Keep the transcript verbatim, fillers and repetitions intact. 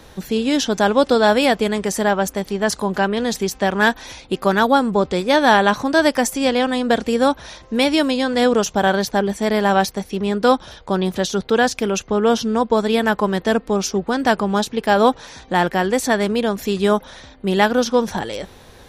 Cillo y Sotalbo todavía tienen que ser abastecidas con camiones cisterna y con agua embotellada. La Junta de Castilla y León ha invertido medio millón de euros para restablecer el abastecimiento con infraestructuras que los pueblos no podrían acometer por su cuenta, como ha explicado la alcaldesa de Mironcillo, Milagros González.